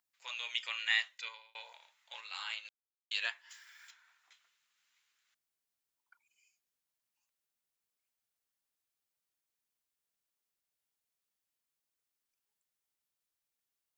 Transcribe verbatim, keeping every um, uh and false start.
quando mi connetto online, dire.